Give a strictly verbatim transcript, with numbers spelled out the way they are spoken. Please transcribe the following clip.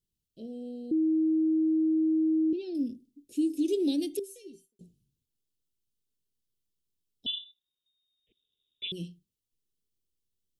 어, 그냥 그 그룹만의 특색이 있어. 예.